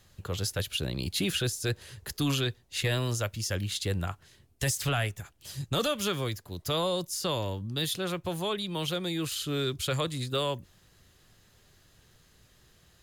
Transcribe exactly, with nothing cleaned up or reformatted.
korzystać, przynajmniej ci wszyscy, którzy się zapisaliście na test flighta. No dobrze, Wojtku, to co? Myślę, że powoli możemy już przechodzić do